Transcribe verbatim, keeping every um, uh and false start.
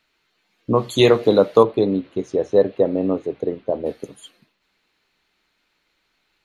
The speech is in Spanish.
No quiero que la toque ni que se acerque a menos de treinta metros.